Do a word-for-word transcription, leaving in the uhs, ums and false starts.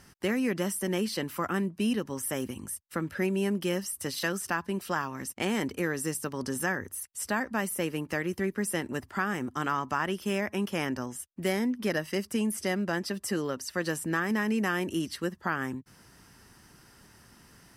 They're your destination for unbeatable savings, from premium gifts to show-stopping flowers and irresistible desserts. Start by saving thirty-three percent with Prime on all body care and candles. Then get a fifteen-stem bunch of tulips for just nine ninety-nine each with Prime.